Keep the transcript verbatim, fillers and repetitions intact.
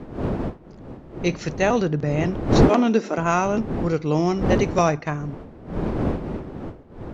Ik fertelde de bern spannende ferhalen oer it lân dêr't ik wei kaam.